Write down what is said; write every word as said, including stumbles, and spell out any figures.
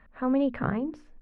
How many kinds?